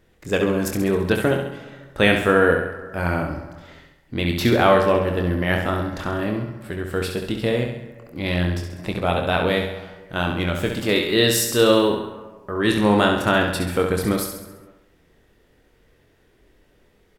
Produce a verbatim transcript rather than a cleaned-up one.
because everyone is going to be a little different. Plan for um, maybe two hours longer than your marathon time for your first fifty K, and think about it that way. Um, you know, fifty K is still a reasonable amount of time to focus most